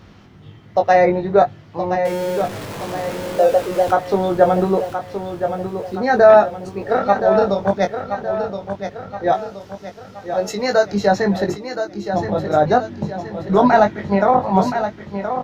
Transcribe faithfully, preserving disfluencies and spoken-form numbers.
Atau kayak ini juga, kayak ini juga, kayak ini juga kapsul zaman dulu, kapsul zaman dulu. Sini ada speaker, cup holder, door pocket, cup holder, door pocket. Ya. Dan sini ada isi A C bisa di sini ada isi A C bisa derajat. Belum electric mirror, belum electric mirror.